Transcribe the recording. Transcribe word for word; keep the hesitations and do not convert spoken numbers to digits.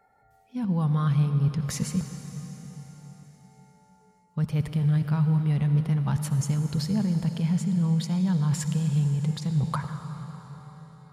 Ja huomaa hengityksesi. Voit hetken aikaa huomioida, miten vatsan seutusi ja rintakehäsi nousee ja laskee hengityksen mukana.